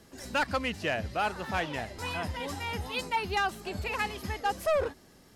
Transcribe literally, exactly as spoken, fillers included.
Znakomicie, bardzo fajnie. My jesteśmy z innej wioski, przyjechaliśmy do Cór.